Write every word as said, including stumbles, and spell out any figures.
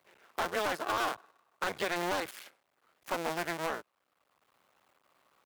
I realized, ah, I'm getting life from the living Word.